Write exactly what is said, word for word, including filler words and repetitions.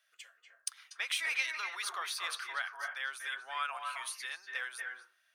Make sure you're getting the WeScore C S correct. There's the one on Houston. There's